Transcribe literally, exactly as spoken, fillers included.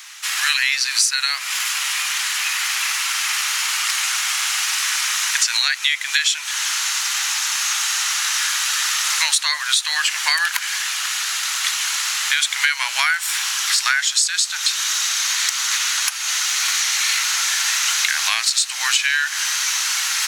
Really easy to set up. It's in like new condition. We're going to start with the storage compartment. Just come in my wife slash assistant. Got lots of storage here.